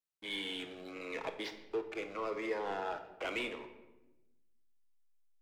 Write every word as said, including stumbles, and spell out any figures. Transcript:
y mm, ha visto que no había camino.